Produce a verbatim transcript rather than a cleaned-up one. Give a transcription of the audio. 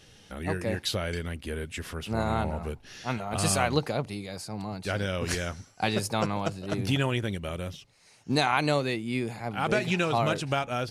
No, you're, okay. you're excited, and I get it. It's your first one no, and all, but I know. It's just um, I look up to you guys so much. I know, yeah. I just don't know what to do. Do you know anything about us? No, I know that you have. I bet you know heart. as much about us